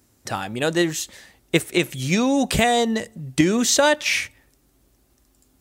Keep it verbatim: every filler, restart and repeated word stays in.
time. You know, there's if if you can do such,